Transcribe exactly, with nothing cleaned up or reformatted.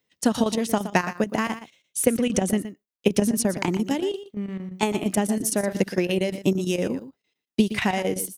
to hold yourself back with that simply doesn't, it doesn't serve anybody mm. and it doesn't serve the creative in you, because